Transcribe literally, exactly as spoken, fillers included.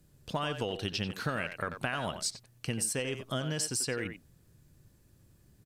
Apply voltage and current are balanced, can save unnecessary